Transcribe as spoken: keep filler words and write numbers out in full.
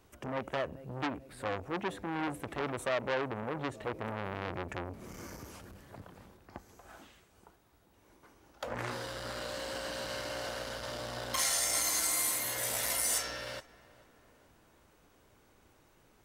to make that deep. So if we're just going to use the table saw blade, then we're just taking on another tool.